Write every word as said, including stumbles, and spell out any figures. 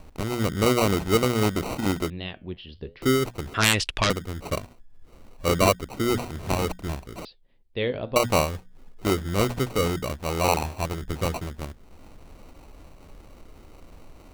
No one is willingly deceived in that which is the truest and highest part of himself, or about the truest and highest interests. There above all, who is most afraid of the law having possession of him.